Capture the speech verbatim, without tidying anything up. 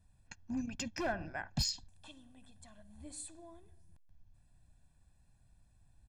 We meet again, Max. Can you make it out of this one?